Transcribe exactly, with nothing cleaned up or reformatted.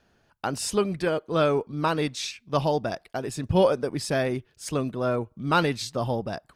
and Slunglow manage the Holbeck. And it's important that we say Slunglow managed the Holbeck.